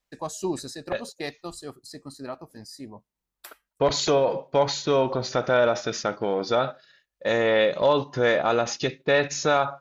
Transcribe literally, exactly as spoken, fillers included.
qua su, se sei troppo schietto, sei, sei considerato offensivo. Posso, posso constatare la stessa cosa. Eh, oltre alla schiettezza,